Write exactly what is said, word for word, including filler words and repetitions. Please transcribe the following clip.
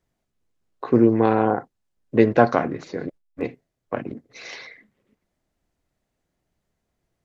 車、レンタカーですよね、やっぱり。